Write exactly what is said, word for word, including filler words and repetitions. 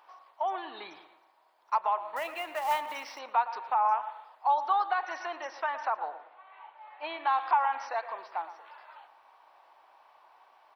only about bringing the N D C back to power, although that is indispensable in our current circumstances.